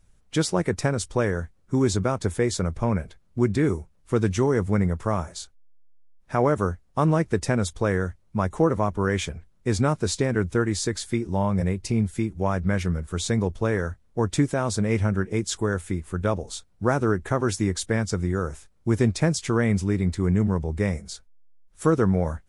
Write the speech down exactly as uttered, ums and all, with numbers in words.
Just like a tennis player, who is about to face an opponent, would do, for the joy of winning a prize. However, unlike the tennis player, my court of operation is not the standard thirty-six feet long and eighteen feet wide measurement for single player, or two thousand eight hundred eight square feet for doubles. Rather, it covers the expanse of the earth, with intense terrains leading to innumerable gains. Furthermore,